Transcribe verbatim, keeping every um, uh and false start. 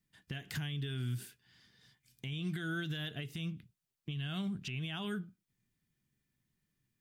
that kind of anger that I think, you know, Jamie Allard